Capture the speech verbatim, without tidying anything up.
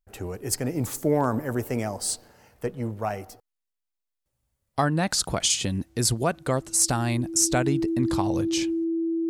to it. It's going to inform everything else that you write. Our next question is what Garth Stein studied in college.